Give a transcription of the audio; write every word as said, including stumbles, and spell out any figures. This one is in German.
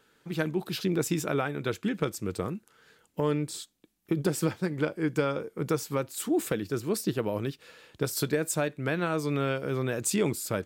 habe ich ein Buch geschrieben, das hieß Allein unter Spielplatzmüttern. Und das war dann da, das war zufällig, das wusste ich aber auch nicht, dass zu der Zeit Männer so eine, so eine Erziehungszeit